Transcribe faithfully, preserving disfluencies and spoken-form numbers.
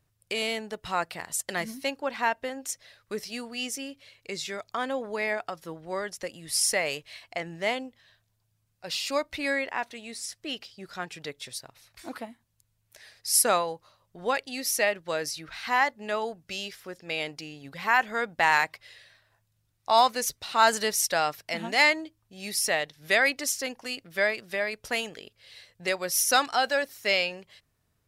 in the podcast. And mm-hmm. I think what happens with you, Weezy, is you're unaware of the words that you say. And then a short period after you speak, you contradict yourself. Okay. So what you said was you had no beef with Mandy. You had her back. All this positive stuff. And uh-huh. then you said very distinctly, very, very plainly, there was some other thing